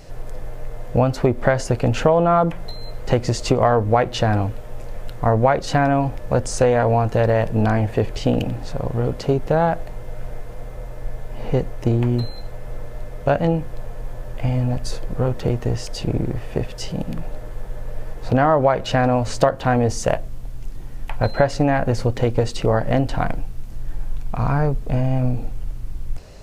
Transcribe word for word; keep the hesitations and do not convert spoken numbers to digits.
Once we press the control knob, it takes us to our white channel. Our white channel, let's say I want that at nine fifteen. So rotate that, hit the button, and let's rotate this to fifteen. So now our white channel start time is set. By pressing that, this will take us to our end time. I am